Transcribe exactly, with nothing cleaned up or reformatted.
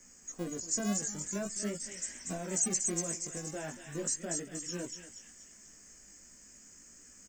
входит в ценовые с инфляцией. Российские власти, когда верстали бюджет